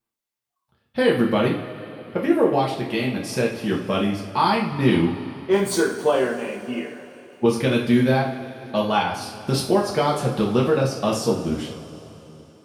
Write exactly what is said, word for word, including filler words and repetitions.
Hey, everybody. Have you ever watched a game and said to your buddies, I knew Insert player name here. was going to do that? Alas, the sports gods have delivered us a solution.